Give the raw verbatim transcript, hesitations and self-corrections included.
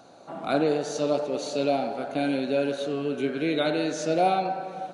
عليه الصلاة والسلام، فكان يدارسه جبريل عليه السلام